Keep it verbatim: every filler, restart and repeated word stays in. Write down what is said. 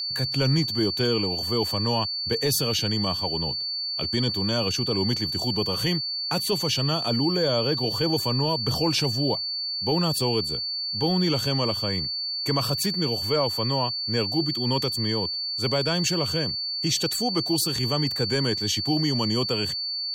הקטלנית ביותר לרוכבי אופנוע בעשר השנים האחרונות. על פי נתוני הרשות הלאומית לבטיחות בדרכים, עד סוף השנה עלול להיהרג רוכב אופנוע בכל שבוע. בואו נעצור את זה. בואו נילחם על החיים. כמחצית מרוכבי האופנוע נהרגו בתאונות עצמיות. זה בידיים שלכם. השתתפו בקורס רכיבה מתקדמת לשיפור מיומנויות הרכיבה.